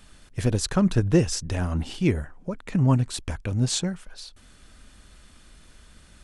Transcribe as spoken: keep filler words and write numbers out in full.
If it has come to this down here, what can one expect on the surface?